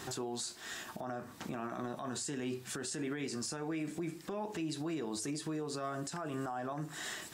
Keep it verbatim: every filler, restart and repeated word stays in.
titles on a you know on a, on a silly for a silly reason. So we've we've bought these wheels. These wheels are entirely nylon.